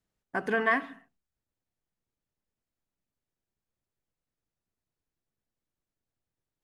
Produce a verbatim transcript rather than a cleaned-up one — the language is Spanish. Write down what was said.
¿A tronar?